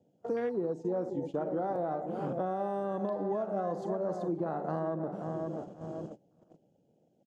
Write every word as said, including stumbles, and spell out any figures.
There, yes, yes, you've shot your eye out. Um, what else? What else do we got? Um, um, um